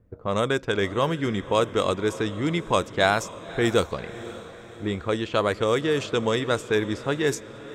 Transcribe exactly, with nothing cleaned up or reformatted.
کانال تلگرام یونیپاد به آدرس یونیپادکست پیدا کنید. لینک های شبکه های اجتماعی و سرویس های